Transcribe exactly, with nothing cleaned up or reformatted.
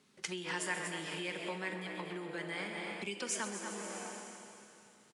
Tví hazardných hier pomerne obľúbené, preto sa mu